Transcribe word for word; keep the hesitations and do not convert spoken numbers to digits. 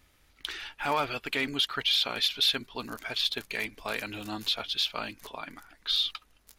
However, the game was criticized for simple and repetitive gameplay and an unsatisfying climax.